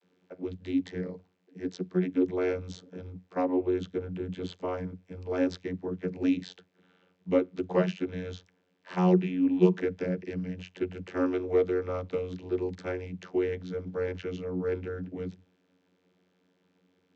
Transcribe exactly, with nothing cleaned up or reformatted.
with detail. It's a pretty good lens and probably is going to do just fine in landscape work at least. But the question is, how do you look at that image to determine whether or not those little tiny twigs and branches are rendered with